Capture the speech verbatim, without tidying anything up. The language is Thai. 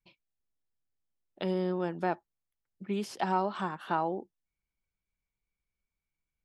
เออ เหมือนแบบ reach out หาเขา